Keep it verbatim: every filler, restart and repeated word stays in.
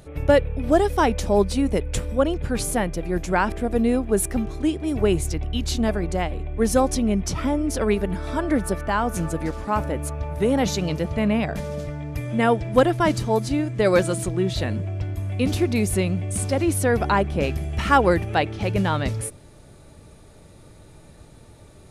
But what if I told you that twenty percent of your draft revenue was completely wasted each and every day, resulting in tens or even hundreds of thousands of your profits vanishing into thin air? Now, what if I told you there was a solution? Introducing SteadyServe iKeg, powered by Kegonomics.